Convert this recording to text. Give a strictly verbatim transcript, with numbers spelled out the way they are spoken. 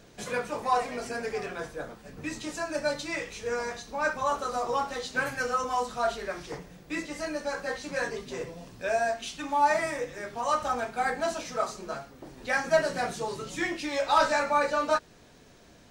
Çox vacib məsələni də qeyd etmək istəyirəm. Biz keçən dəfəki İctimai Palatada olan təklifləri nəzərə almanızı xahiş edirəm ki, biz keçən dəfə təklif elədik ki, İctimai Palatanın Koordinasiya Şurasında gənclər də təmsil olunur. Çünki Azərbaycanda